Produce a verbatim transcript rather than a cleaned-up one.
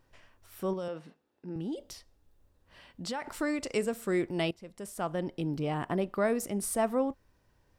full of meat? Jackfruit is a fruit native to southern India, and it grows in several